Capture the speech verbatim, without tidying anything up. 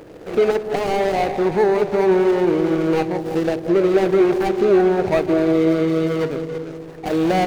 حكمت آياته ثم فصلت من لدن حكيم خبير ألا